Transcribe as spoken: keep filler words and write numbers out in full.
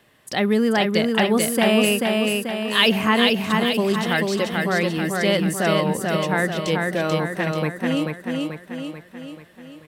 I really liked I really it. Liked I, will it. Say, I will say, say I hadn't, I hadn't fully had charged it before I used it, and so the charge did go kind of quickly.